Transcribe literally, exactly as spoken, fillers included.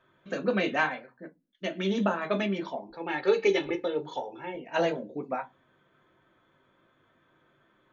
เติมก็ไม่ได้เนี่ยมินิบาร์ก็ไม่มีของเข้ามาก็ก็ยังไม่เติมของให้อะไรของคุณวะ